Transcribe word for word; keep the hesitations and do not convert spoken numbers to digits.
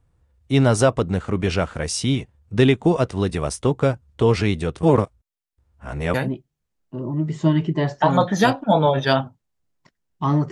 И на западных рубежах России, далеко от Владивостока, тоже идет война. Yani onu bir sonraki derste Anlatacak mı onu hocam? anlat